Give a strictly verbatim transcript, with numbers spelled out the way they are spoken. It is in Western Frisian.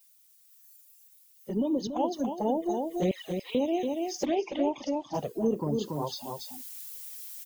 De nummers elf en tolve liggen weer streekrecht naar de oergångsbossen.